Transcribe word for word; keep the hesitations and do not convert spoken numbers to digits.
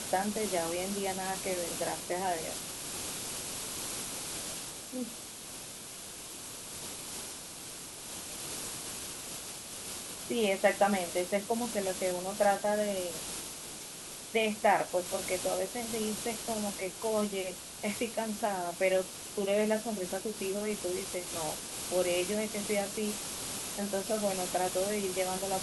bastante, ya hoy en día nada que ver, gracias a Dios. Sí, exactamente, eso es como que lo que uno trata de, de estar, pues porque tú a veces dices como que, oye, estoy cansada, pero tú le ves la sonrisa a tus hijos y tú dices, no, por ellos es que estoy así. Entonces, bueno, trato de ir llevando la